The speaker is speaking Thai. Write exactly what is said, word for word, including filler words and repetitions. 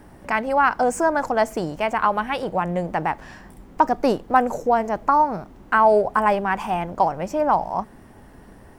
การที่ว่าเออเสื้อมันคนละสีแกจะเอามาให้อีกวันหนึ่งแต่แบบปกติมันควรจะต้องเอาอะไรมาแทนก่อนไม่ใช่หรอ